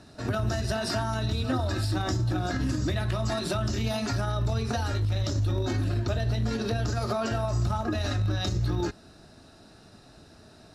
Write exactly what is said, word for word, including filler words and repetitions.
Promesas al inocente, mira cómo sonríen Cowboy d'Argento, para teñir de rojo los pavimentos.